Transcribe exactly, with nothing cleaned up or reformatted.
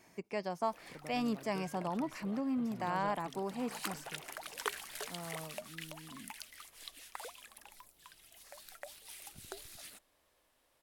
느껴져서 팬 입장에서 너무 감동입니다 라고 해주셨어요. 어, 음...